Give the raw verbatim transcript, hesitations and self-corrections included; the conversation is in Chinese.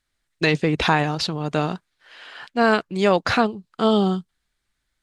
内啡肽啊什么的。那你有看？嗯